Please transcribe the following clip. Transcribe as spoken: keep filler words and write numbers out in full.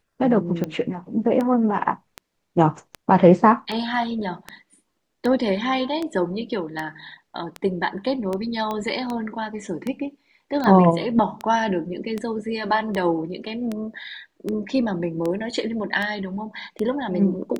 bắt đầu cuộc trò Ừm, chuyện là cũng dễ hơn bà nhở. Bà thấy sao? ê hay nhở. Tôi thấy hay đấy, giống như kiểu là ờ, tình bạn kết nối với nhau dễ hơn qua cái sở thích ấy. Tức là Ờ, mình sẽ bỏ qua được những cái râu ria ban đầu, những cái ừm, khi mà mình mới nói chuyện với một ai đúng không? Thì lúc nào mình ừ, cũng